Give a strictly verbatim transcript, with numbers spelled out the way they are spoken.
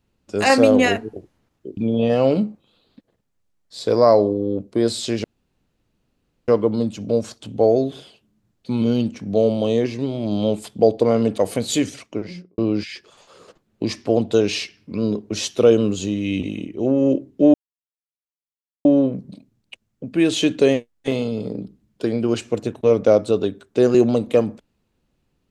A Atenção, minha, eu- opinião, sei lá, o P S G joga muito bom futebol, muito bom mesmo, um futebol também muito ofensivo, porque os, os, os pontas, hum, os extremos e o, o, o, o P S G tem, tem duas particularidades ali, que tem ali um meio campo